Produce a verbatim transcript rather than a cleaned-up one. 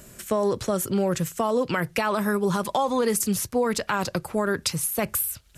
Full plus more to follow. Mark Gallagher will have all the latest in sport at a quarter to six.